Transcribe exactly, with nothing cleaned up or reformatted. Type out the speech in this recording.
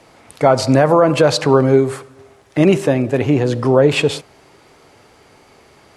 God's never unjust to remove anything that he has graciously